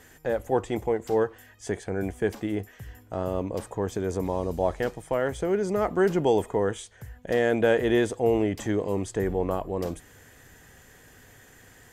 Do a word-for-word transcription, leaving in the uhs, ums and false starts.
at fourteen point four, six hundred fifty. Um, of course, it is a monoblock amplifier, so it is not bridgeable, of course, and uh, it is only two ohm stable, not one ohm.